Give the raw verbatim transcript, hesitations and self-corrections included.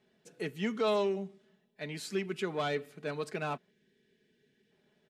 If you go and you sleep with your wife, then what's going to happen?